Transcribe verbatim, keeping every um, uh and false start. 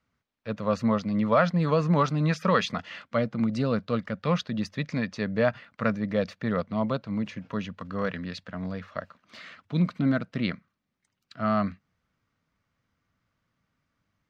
Это, возможно, не важно и, возможно, не срочно. Поэтому делай только то, что действительно тебя продвигает вперед. Но об этом мы чуть позже поговорим. Есть прям лайфхак. Пункт номер три.